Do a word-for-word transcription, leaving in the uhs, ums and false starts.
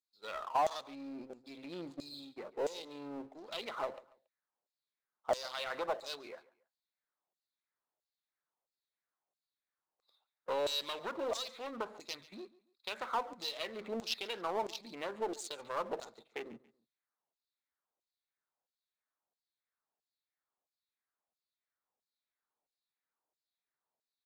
عربي، انجليزي، ياباني، اي حاجه هيعجبك قوي يعني. موجود الايفون، بس كان فيه كذا حد قال لي فيه مشكله ان هو مش بينزل السيرفرات بتاعت الفيلم.